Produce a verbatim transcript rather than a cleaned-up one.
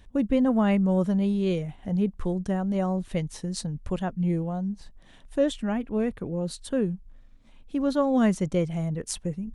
We'd been away more than a year, and he'd pulled down the old fences and put up new ones. First-rate work it was, too. He was always a dead hand at splitting.